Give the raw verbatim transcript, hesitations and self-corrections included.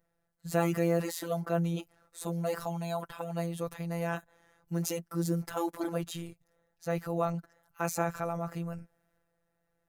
जायगायारि श्रीलंकानि संनाय खावनायाव थावनाय जथायनाया मोनसे गोजोनथाव फोरमायथि जायखौ आं आसा खालामाखैमोन।